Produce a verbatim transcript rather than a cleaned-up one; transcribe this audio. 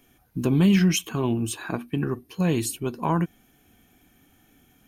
The major stones have been replaced with artificial